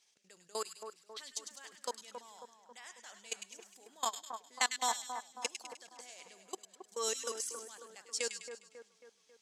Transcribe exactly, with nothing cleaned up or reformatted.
Đồng đội, hàng chục vạn công nhân mỏ đã tạo nên những phố mỏ, làng mỏ, những khu tập thể đông đúc với lối sinh hoạt đặc trưng.